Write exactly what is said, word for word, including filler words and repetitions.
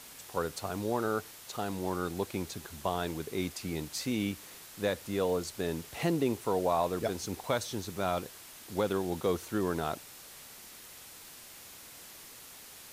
It's part of Time Warner. Time Warner looking to combine with A T and T. That deal has been pending for a while. There have yep. been some questions about whether it will go through or not.